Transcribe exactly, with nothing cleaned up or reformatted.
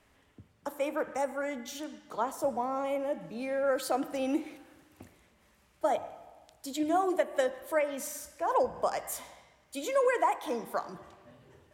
a favorite beverage, a glass of wine, a beer or something. But did you know that the phrase scuttlebutt, did you know where that came from?